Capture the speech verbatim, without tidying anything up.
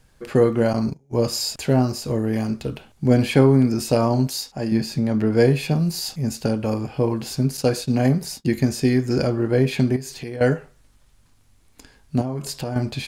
program was trance-oriented. When showing the sounds I'm using abbreviations instead of whole synthesizer names. You can see the abbreviation list here. Now it's time to